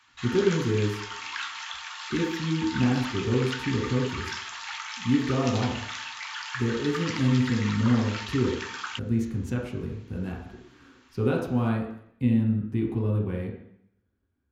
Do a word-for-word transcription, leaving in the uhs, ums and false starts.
The good news is, if you master those two approaches, you've got it all. There isn't anything more to it, at least conceptually, than that. So that's why in the ukulele way,